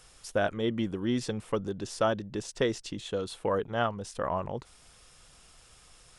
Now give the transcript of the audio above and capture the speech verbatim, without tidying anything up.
That may be the reason for the decided distaste he shows for it now, Mister Arnold.